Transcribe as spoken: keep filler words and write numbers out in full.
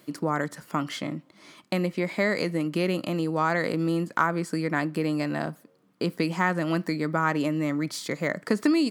needs water to function. And if your hair isn't getting any water, it means obviously you're not getting enough if it hasn't went through your body and then reached your hair. Because to me,